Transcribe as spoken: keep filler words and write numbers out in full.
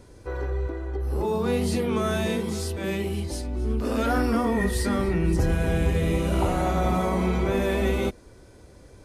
Always in my space, but I know someday